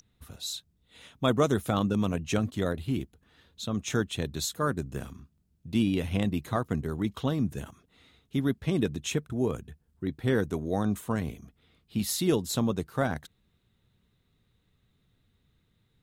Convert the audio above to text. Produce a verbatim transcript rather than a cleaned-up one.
My brother found them on a junkyard heap. Some church had discarded them. Dee, a handy carpenter, reclaimed them. He repainted the chipped wood, repaired the worn frame. He sealed some of the cracks